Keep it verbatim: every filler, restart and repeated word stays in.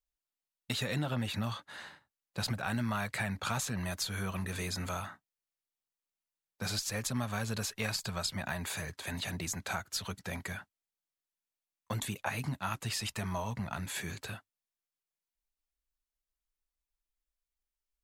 Ich erinnere mich noch, dass mit einem Mal kein Prasseln mehr zu hören gewesen war. Das ist seltsamerweise das Erste, was mir einfällt, wenn ich an diesen Tag zurückdenke. Und wie eigenartig sich der Morgen anfühlte.